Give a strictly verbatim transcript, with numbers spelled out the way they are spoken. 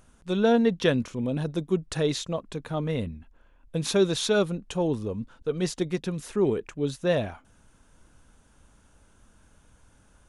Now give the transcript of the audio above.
The learned gentleman had the good taste not to come in, and so the servant told them that Mister Gitemthruet was there.